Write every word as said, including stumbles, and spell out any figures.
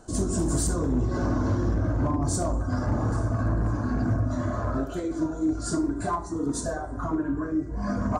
Institution facility by myself. And occasionally, some of the counselors and staff will come in and bring